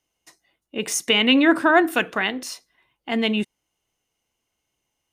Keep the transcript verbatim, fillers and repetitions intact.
Expanding your current footprint, and then you